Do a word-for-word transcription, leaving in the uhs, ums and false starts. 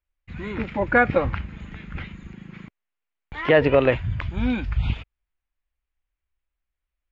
पका तो क्या गले